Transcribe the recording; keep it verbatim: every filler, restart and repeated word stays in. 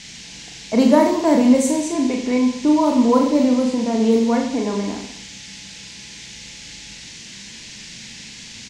regarding the relationship between two or more variables in the real world phenomena.